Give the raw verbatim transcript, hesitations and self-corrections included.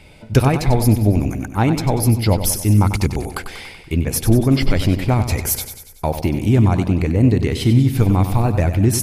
dreitausend Wohnungen, tausend Jobs in Magdeburg. Investoren sprechen Klartext. Auf dem ehemaligen Gelände der Chemiefirma Fahlberg-List